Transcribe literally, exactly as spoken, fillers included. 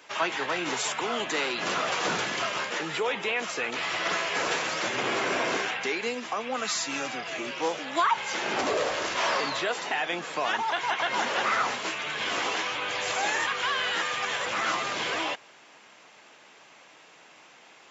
Fight your way into school day. Enjoy dancing. Dating? I want to see other people. What? And just having fun.